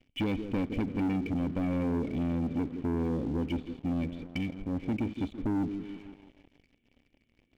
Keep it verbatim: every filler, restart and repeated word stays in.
just uh, click the link in my bio and look for Roger Snipes app, or I think it's just called